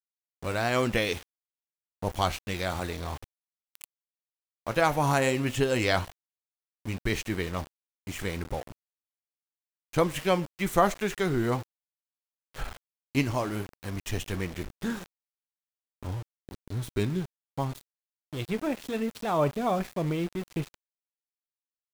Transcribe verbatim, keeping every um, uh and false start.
For der er jo en dag, hvor præsten ikke er her længere. Og derfor har jeg inviteret jer, mine bedste venner i Svaneborg, som, som de første skal høre indholdet af mit testamente. Åh, oh, det er spændende. Ja, det var jeg slet ikke klar over. Det er også for mig.